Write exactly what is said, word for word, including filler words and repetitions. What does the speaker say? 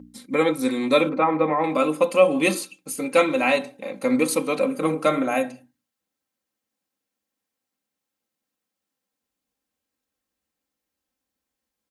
بيراميدز المدرب بتاعهم ده معاهم بقاله فتره وبيخسر، بس مكمل عادي يعني، كان بيخسر بطولات قبل كده ومكمل عادي.